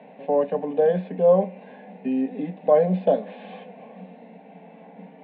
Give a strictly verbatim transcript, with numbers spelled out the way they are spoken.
for a couple of days ago. He eat by himself.